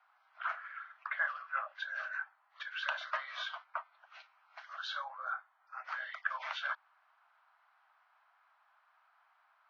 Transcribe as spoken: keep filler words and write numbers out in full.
Okay, we've got uh, two sets of these, a silver and a gold set.